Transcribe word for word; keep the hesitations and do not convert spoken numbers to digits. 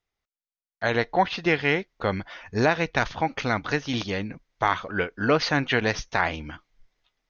Elle est considérée comme l'Aretha Franklin brésilienne par le Los Angeles Times.